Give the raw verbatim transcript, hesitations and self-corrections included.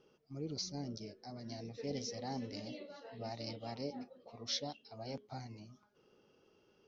muri rusange, abanya nouvelle-zélande barebare kurusha abayapani